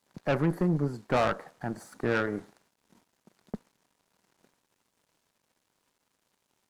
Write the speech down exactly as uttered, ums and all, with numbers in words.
Everything was dark and scary.